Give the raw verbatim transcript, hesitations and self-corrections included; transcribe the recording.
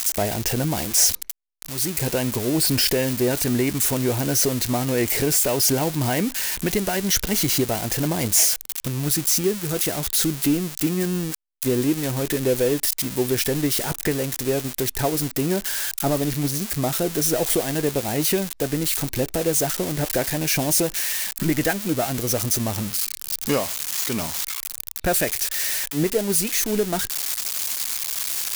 bei Antenne Mainz. Musik hat einen großen Stellenwert im Leben von Johannes und Manuel Christ aus Laubenheim. Mit den beiden spreche ich hier bei Antenne Mainz. Und Musizieren gehört ja auch zu den Dingen, wir leben ja heute in der Welt, die, wo wir ständig abgelenkt werden durch tausend Dinge. Aber wenn ich Musik mache, das ist auch so einer der Bereiche, da bin ich komplett bei der Sache und habe gar keine Chance, mir Gedanken über andere Sachen zu machen. Ja, genau. Perfekt. Mit der Musikschule macht